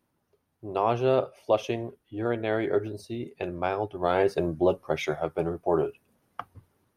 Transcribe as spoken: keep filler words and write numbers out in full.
Nausea, flushing, urinary urgency, and mild rise in blood pressure have been reported.